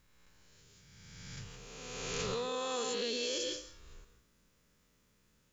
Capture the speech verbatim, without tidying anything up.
у тебя есть